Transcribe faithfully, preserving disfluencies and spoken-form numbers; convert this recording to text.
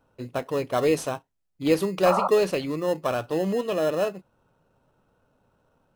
el taco de cabeza. Y es un clásico desayuno para todo mundo, la verdad.